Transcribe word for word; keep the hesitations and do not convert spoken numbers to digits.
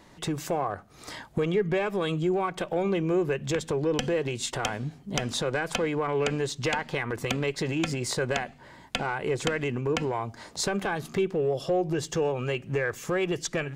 too far. When you're beveling, you want to only move it just a little bit each time, and so that's where you want to learn this jackhammer thing. Makes it easy so that uh, it's ready to move along. Sometimes people will hold this tool and they, they're afraid it's going to